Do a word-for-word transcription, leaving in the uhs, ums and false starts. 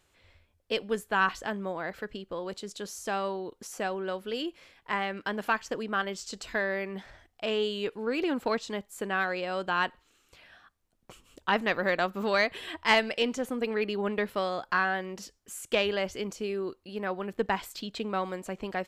it was that and more for people, which is just so, so lovely. Um, and the fact that we managed to turn a really unfortunate scenario that I've never heard of before, um, into something really wonderful, and scale it into, you know, one of the best teaching moments I think I've